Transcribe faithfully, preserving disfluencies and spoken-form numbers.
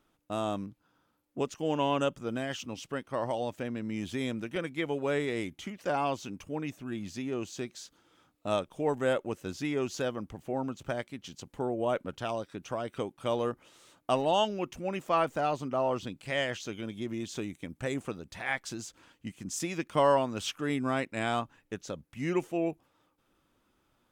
Um, what's going on up at the National Sprint Car Hall of Fame and Museum? They're going to give away a two thousand twenty-three Z oh six uh, Corvette with the Z oh seven Performance Package. It's a pearl white Metallica tri-coat color. Along with twenty-five thousand dollars in cash they're going to give you so you can pay for the taxes. You can see the car on the screen right now. It's a beautiful